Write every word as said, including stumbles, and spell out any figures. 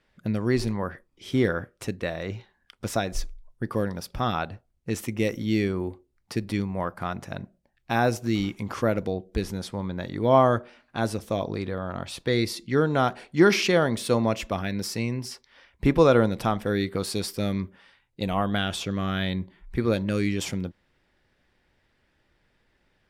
And the reason we're here today, besides recording this pod, is to get you to do more content. As the incredible businesswoman that you are, as a thought leader in our space, you're not, you're sharing so much behind the scenes. People that are in the Tom Ferry ecosystem, in our mastermind, people that know you just from the